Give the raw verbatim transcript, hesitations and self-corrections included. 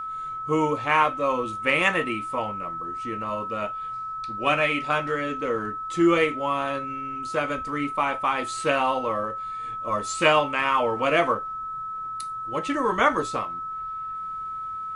who have those vanity phone numbers, you know, the one eight hundred or two eight one, seven three five five sell or or sell now or whatever. I want you to remember something.